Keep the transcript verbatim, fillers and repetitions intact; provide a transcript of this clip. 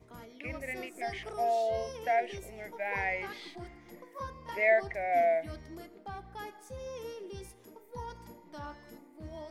kinderen niet naar school, thuisonderwijs, werken.